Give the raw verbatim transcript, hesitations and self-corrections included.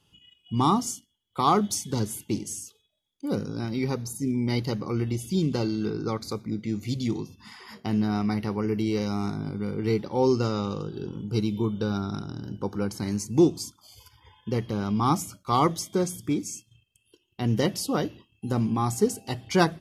Mass carves the space. Well, uh, you have seen, might have already seen the lots of YouTube videos, and uh, might have already uh, read all the very good uh, popular science books, that uh, mass carves the space, and that's why the masses attract